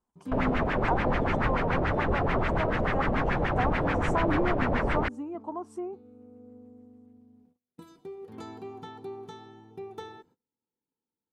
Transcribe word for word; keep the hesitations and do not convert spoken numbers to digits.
que a gente sozinha, sozinha, como assim?